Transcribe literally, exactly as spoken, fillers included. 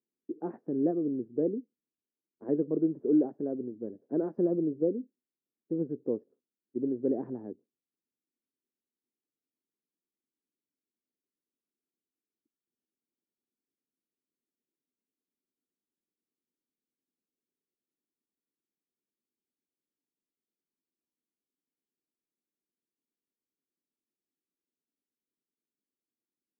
احسن لعبه بالنسبه لي، عايزك برضو انت تقول لي احسن لعبه بالنسبه لك. انا احسن لعبه بالنسبه لي فيفا ستاشر، دي بالنسبه لي احلى حاجه.